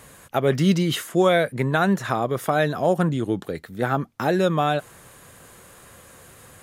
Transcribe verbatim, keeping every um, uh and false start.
Aber die, die ich vorher genannt habe, fallen auch in die Rubrik. Wir haben alle mal